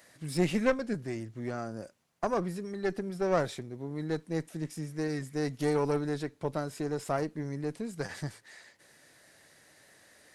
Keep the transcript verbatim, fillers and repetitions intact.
Zehirleme de değil bu yani. Ama bizim milletimizde var şimdi. Bu millet Netflix izleye izleye gay olabilecek potansiyele sahip bir milletiz de.